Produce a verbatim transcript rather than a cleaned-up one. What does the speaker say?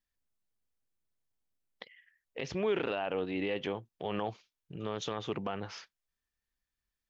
Es muy raro, diría yo, o no, no en zonas urbanas.